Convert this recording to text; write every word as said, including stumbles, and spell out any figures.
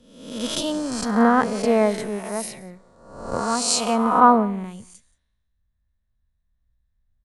The king did not dare to address her, but watched again the following night.